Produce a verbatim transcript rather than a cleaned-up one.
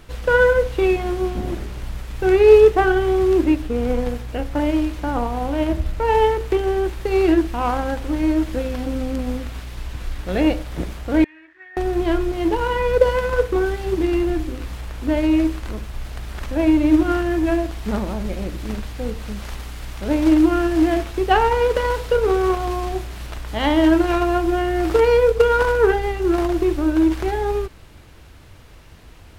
Searching three times he kissed a flake, all its precious his heart within. Leaving him died as my baby, they, Lady Margaret, no, I ain't mistaken. Lady Margaret, she died after all, and out of her grave glory rose the virgin.